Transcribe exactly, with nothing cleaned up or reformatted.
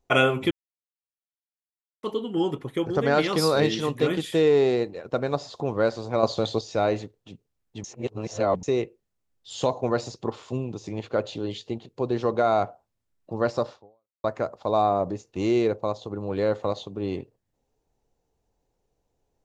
Para que para todo mundo, porque o Eu mundo é também acho que não- a imenso, é gente não tem que gigante. ter. Também nossas conversas, relações sociais de, de, de inicial, ser só conversas profundas, significativas. A gente tem que poder jogar conversa fora, falar, ca- falar besteira, falar sobre mulher, falar sobre